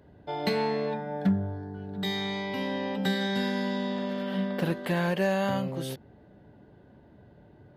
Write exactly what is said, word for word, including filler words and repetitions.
Terkadang ku